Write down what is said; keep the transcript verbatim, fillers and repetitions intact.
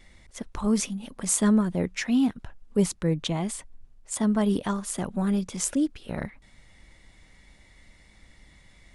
"Supposing it was some other tramp," whispered Jess. "Somebody else that wanted to sleep here."